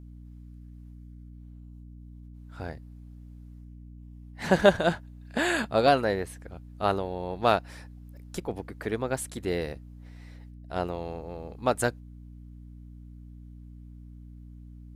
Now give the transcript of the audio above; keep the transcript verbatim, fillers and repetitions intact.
はい。わかんないですか？あのーまあ、結構僕車が好きで、あのーまあ、ざっ